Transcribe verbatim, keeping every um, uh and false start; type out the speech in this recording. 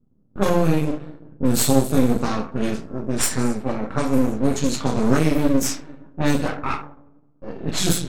going, this whole thing about this, this kind of uh, coven of witches called the Ravens, and uh, it's just